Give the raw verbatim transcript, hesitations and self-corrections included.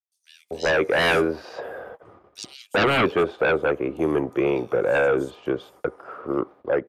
like as not only just as like a human being, but as just a cr- like